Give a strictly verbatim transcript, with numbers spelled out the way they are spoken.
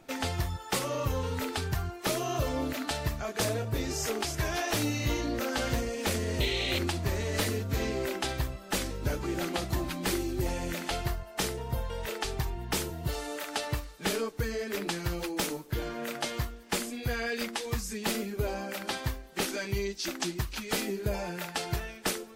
I got a piece of sky in my hand, baby. Nakwila makumile leo pele naoka sinali kuziba biza nichitikila